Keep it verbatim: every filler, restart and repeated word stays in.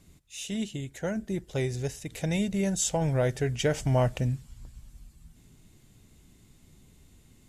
Sheehy currently plays with the Canadian songwriter Jeff Martin.